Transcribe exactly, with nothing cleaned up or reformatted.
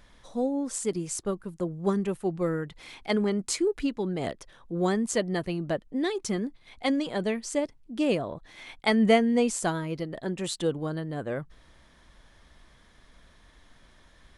whole city spoke of the wonderful bird, and when two people met, one said nothing but Knighton, and the other said Gale, and then they sighed and understood one another.